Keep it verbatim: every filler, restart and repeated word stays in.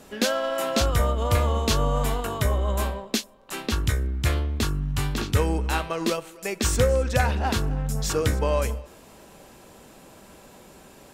Though I'm a roughneck soldier, son boy.